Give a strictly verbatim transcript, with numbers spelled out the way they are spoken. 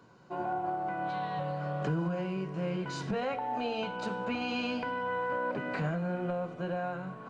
The way they expect me to be, the kind of love that I